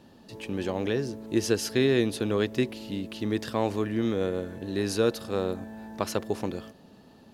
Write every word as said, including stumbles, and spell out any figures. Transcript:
C'est une mesure anglaise et ça serait une sonorité qui, qui mettrait en volume euh, les autres euh, par sa profondeur.